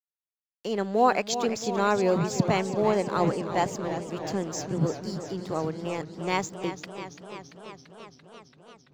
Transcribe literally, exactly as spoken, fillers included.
In a more extreme scenario, we spend more than our investment and returns we will eat into our nest egg.